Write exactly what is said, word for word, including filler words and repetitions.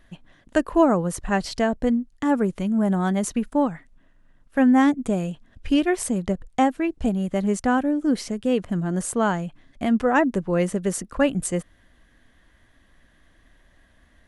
The quarrel was patched up and everything went on as before. From that day, Peter saved up every penny that his daughter Lucia gave him on the sly and bribed the boys of his acquaintances